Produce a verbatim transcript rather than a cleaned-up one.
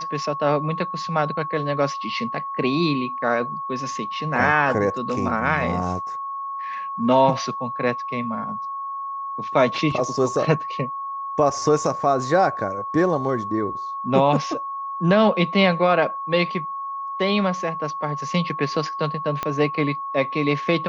o pessoal tava muito acostumado com aquele negócio de tinta acrílica, coisa acetinada e Concreto tudo mais. queimado. Nossa, o concreto queimado. O fatídico Passou essa, concreto queimado. passou essa fase já, cara? Pelo amor de Deus. Nossa. Não, e tem agora, meio que tem umas certas partes assim, de pessoas que estão tentando fazer aquele, aquele efeito